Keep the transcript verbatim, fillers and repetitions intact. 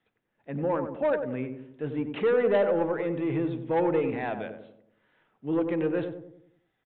And more importantly, does he carry that over into his voting habits? We'll look into this